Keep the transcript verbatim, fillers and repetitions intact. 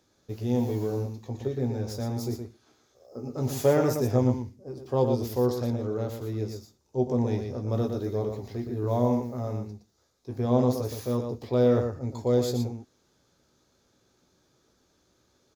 again, we were in, completely in the ascendancy. In, in fairness to him, it's probably the first time that a referee has openly admitted that he got it completely wrong, and to be honest, I felt the player in question